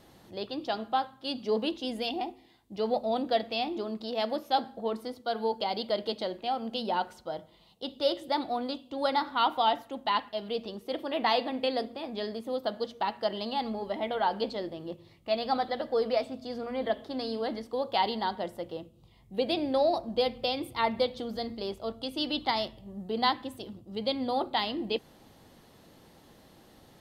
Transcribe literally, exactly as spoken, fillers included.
लेकिन चंगपा की जो भी चीज़ें हैं जो वो ओन करते हैं, जो उनकी है, वो सब हॉर्सेस पर वो कैरी करके चलते हैं और उनके याक्स पर। It takes them only to and half hours to pack everything. सिर्फ उन्हें ढाई घंटे लगते हैं, जल्दी से वो सब कुछ पैक कर लेंगे एंड मूव अहेड और आगे चल देंगे। कहने का मतलब है कोई भी ऐसी चीज़ उन्होंने रखी नहीं हुआ है जिसको वो कैरी ना कर सके। With in no there tense eight there chosen place, और किसी भी टाइम बिना किसी with in no time they